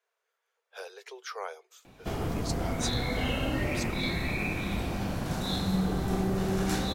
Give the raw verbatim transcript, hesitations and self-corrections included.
Her little triumph before these lads.